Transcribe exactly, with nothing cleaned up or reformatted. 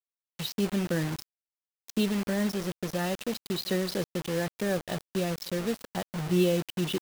Stephen Burns. Stephen Burns is a physiatrist who serves as the director of F B I service at the V A Puget